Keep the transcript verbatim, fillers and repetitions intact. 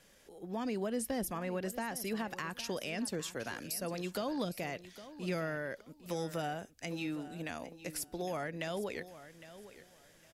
Mommy, what is this? Mommy, what is that? So you have actual answers for them. So when you go look at your vulva and you, you know, explore, know what you're